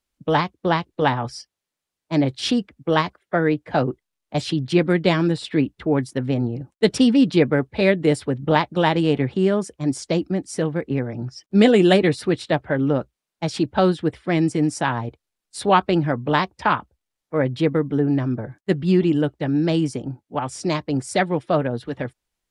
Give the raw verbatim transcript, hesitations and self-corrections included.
black, black blouse and a cheap black furry coat as she gibbered down the street towards the venue. The T V gibber paired this with black gladiator heels and statement silver earrings. Millie later switched up her look as she posed with friends inside, swapping her black top for a gibber blue number. The beauty looked amazing while snapping several photos with her